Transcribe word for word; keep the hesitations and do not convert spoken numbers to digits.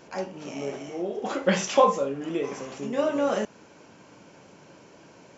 I guess. Like, no, restaurants are really expensive. No, no.